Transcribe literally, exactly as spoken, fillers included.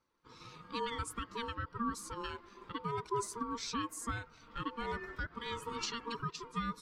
Именно с такими вопросами ребенок не слушается, ребенок, как проясничать, не хочет делать